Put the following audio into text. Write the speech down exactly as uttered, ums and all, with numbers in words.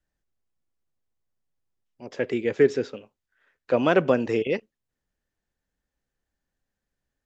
अच्छा ठीक है, फिर से सुनो। कमर बंधे।